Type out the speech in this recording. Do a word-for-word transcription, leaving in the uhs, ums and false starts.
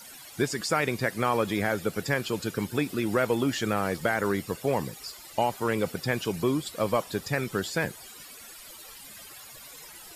This exciting technology has the potential to completely revolutionize battery performance, offering a potential boost of up to ten percent.